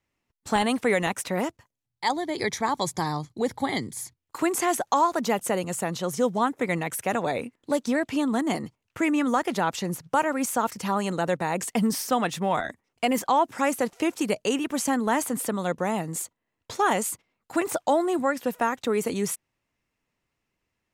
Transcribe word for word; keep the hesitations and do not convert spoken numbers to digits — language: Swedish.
Planning for your next trip? Elevate your travel style with Quince. Quince has all the jet-setting essentials you'll want for your next getaway, like European linen, premium luggage options, buttery soft Italian leather bags, and so much more. And is all priced at fifty to eighty percent less than similar brands. Plus, Quince only works with factories that use